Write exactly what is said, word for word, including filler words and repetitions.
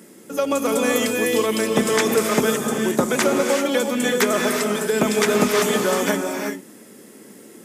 Mas além, futuramente pra você também. Muita pensando na família do nigga. Me deram muda na tua vida.